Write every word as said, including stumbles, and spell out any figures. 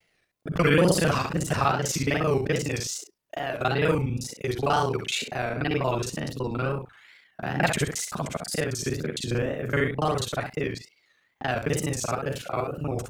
But it also happens to have this demo business uh, that it owns as well, which uh, many of our listeners will know. Uh, Metrics Contract Services, which is a, a very well-respected uh, business out of, out of North